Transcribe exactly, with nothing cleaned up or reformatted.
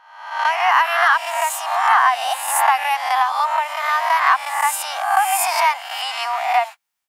Pada arena aplikasi Mudah Ali, Instagram telah memperkenalkan aplikasi permesejan video dan